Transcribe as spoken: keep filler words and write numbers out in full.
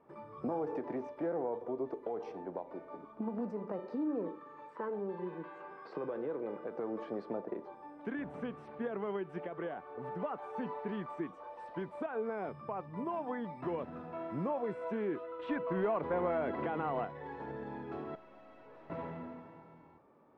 Новости тридцать первого будут очень любопытными. Мы будем такими, сами увидите. Слабонервным это лучше не смотреть. тридцать первого декабря в двадцать тридцать специально под Новый год. Новости четвертого канала.